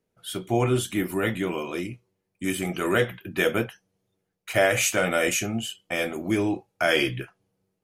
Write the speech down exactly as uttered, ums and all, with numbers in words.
Supporters give regularly using direct debit, cash donations, and will aid.